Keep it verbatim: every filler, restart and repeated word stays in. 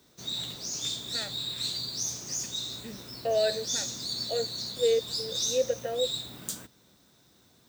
हाँ और हाँ और फिर ये बताओ